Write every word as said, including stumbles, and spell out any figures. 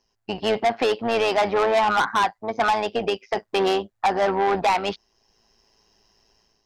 क्योंकि उतना फेक नहीं रहेगा, जो है हम हाथ में सामान लेके देख सकते हैं अगर वो डैमेज